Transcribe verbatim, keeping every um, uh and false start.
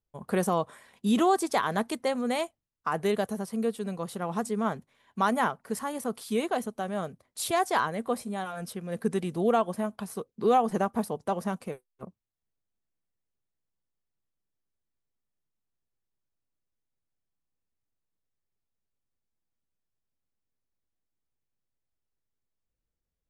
어, 그래서 이루어지지 않았기 때문에 아들 같아서 챙겨주는 것이라고 하지만 만약 그 사이에서 기회가 있었다면 취하지 않을 것이냐라는 질문에 그들이 노라고 생각할 수, 노라고 대답할 수 없다고 생각해요.